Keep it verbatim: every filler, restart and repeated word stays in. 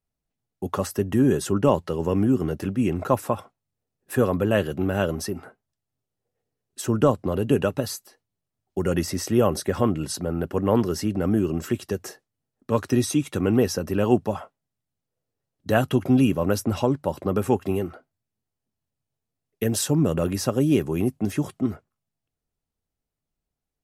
og kaste døde soldater over murene til byen Kaffa, før han beleiret den med hæren sin. Soldatene hadde dødd av pest, og da de sicilianske handelsmennene på den andre siden av muren flyktet, brakte de sykdommen med seg til Europa. Der tok den liv av nesten halvparten av befolkningen. En sommerdag i Sarajevo i nitten fjorten